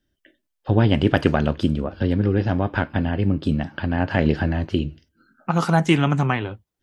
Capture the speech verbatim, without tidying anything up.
เพราะว่าอย่างที่ปัจจุบันเรากินอยู่อะเรายังไม่รู้ด้วยซ้ำว่าผักคะน้าที่มึงกินอะคะน้าไทยหรือคะน้าจีนอ้าวแล้วคะน้าจีนแล้วมันทำไมเหรอ